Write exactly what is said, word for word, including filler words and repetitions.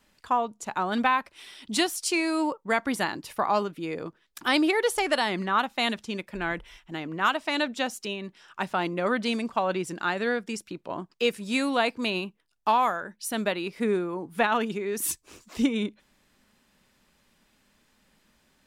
called To Ellen Back, just to represent for all of you. I'm here to say that I am not a fan of Tina Kennard, and I am not a fan of Justine. I find no redeeming qualities in either of these people. If you, like me, are somebody who values the